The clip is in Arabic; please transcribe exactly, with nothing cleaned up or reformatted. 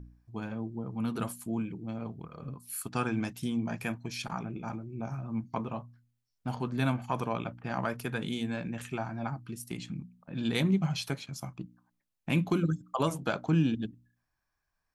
و- و- ونضرب فول و- وفطار المتين. بعد كده نخش على ال- على ال- على المحاضرة، ناخد لنا محاضرة ولا بتاع، وبعد كده ايه ن- نخلع نلعب بلاي ستيشن. الأيام دي ما هشتكش يا صاحبي، يعني كل واحد خلاص بقى كل